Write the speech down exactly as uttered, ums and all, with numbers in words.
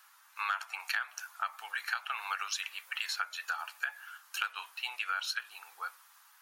Martin Kempt ha pubblicato numerosi libri e saggi d'arte tradotti in diverse lingue.